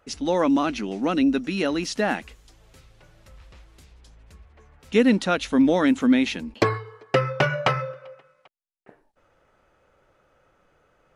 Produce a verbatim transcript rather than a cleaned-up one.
LoRa module running the B L E stack. Get in touch for more information.